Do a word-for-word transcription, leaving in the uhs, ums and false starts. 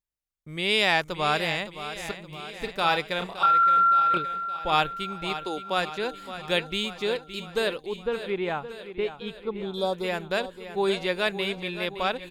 में ऐतबारें संगीत कार्यक्रम आस्तै पार्किंग दी तोपा च गड्डी च इद्धर-उद्धर फिरेआ ते इक मीलै दे अंदर कोई जगह नेईं मिलने पर